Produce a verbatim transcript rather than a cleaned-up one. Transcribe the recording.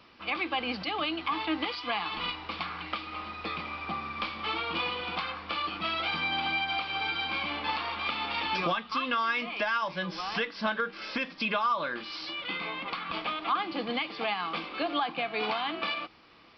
everybody's doing after this round. twenty-nine thousand six hundred fifty dollars. On to the next round. Good luck, everyone.